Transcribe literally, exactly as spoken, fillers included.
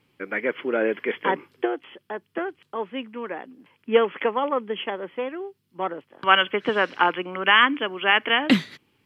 en aquest foradet que estem. A tots, a tots els ignorants. I els que volen deixar de ser-ho, bones festes. Bones festes als ignorants, a vosaltres.